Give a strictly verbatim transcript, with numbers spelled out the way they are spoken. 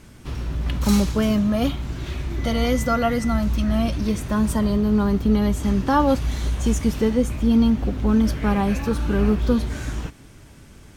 Como pueden ver, tres dólares noventa y nueve y están saliendo en noventa y nueve centavos. Si es que ustedes tienen cupones para estos productos,